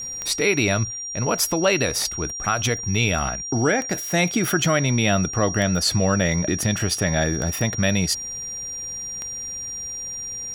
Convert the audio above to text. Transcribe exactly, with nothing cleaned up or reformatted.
Stadium, and what's the latest with Project Neon. Rick, thank you for joining me on the program this morning. It's interesting. I, I think many